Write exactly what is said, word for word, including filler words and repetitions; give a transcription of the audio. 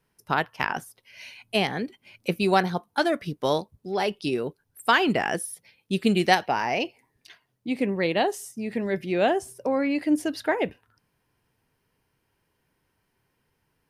podcast. And if you want to help other people like you find us, you can do that by... You can rate us, you can review us, or you can subscribe.